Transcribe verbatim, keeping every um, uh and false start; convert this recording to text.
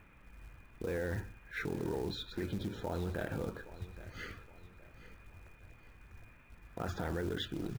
Flare, shoulder rolls, so we can keep falling with that hook. Last time regular speed.